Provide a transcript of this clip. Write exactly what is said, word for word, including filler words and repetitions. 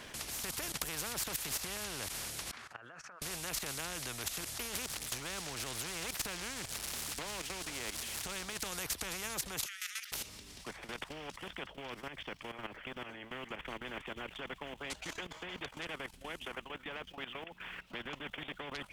C'était une présence officielle à l'Assemblée nationale de M. Éric Duhem aujourd'hui. Éric, salut! Bonjour, D H. Tu as aimé ton expérience, M. Ça faisait trois, plus que trois ans que je n'étais pas rentré dans les murs de l'Assemblée nationale. J'avais convaincu une fille de venir avec moi, puis j'avais le droit d'y aller tous les jours. Mais là, depuis, j'ai convaincu